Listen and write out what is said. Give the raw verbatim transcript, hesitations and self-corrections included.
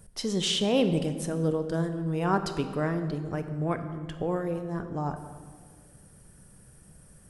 'Tis a shame to get so little done when we ought to be grinding like Morton and Torrey and that lot.